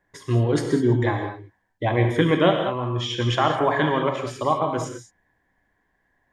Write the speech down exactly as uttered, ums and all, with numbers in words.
اسمه وسط بيوجعني. يعني الفيلم ده انا مش مش عارف هو حلو ولا وحش الصراحه، بس